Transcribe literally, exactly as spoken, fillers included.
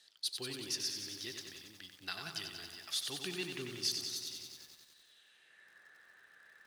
spojení se svými dětmi, být naladěn na ně a vstoupím jen do místnosti.